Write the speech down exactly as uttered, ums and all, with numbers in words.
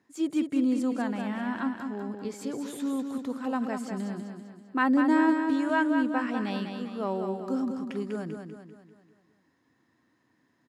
जि D पिनि जौगानाया आंखौ एसे उसु-खुथु खालामगासिनो, मानोना बियो आंनि बाहायनाय गोहोआव गोहोम खोख्लैगोन।